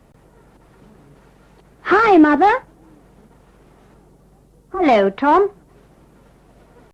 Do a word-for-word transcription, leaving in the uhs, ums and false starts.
Hi, Mother. Hello, Tom.